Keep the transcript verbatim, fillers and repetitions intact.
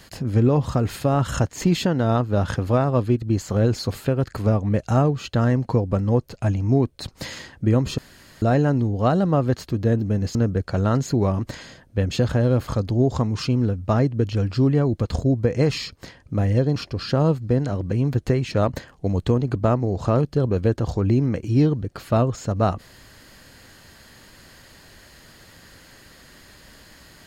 ולא חלפה חצי שנה והחברה הערבית בישראל סופרת כבר מאה ושתיים קורבנות אלימות. ביום שלילה נורה למוות סטודנט בן עשרים בקלנסווה. בהמשך הערב חדרו חמושים לבית בג'לג'וליה ופתחו באש. מהירין תושב בן ארבעים ותשע ומותו נקבע מאוחר יותר בבית החולים מאיר בכפר סבא.